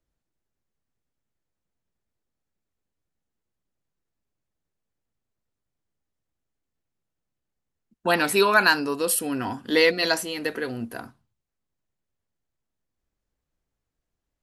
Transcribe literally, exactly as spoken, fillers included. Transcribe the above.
Bueno, sigo ganando dos uno. Léeme la siguiente pregunta.